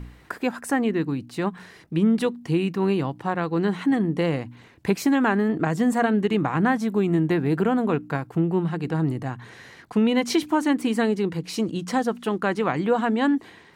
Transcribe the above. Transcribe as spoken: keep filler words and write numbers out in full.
크게 확산이 되고 있죠. 민족 대이동의 여파라고는 하는데 백신을 맞은, 맞은 사람들이 많아지고 있는데 왜 그러는 걸까 궁금하기도 합니다. 국민의 칠십 퍼센트 이상이 지금 백신 이 차 접종까지 완료하면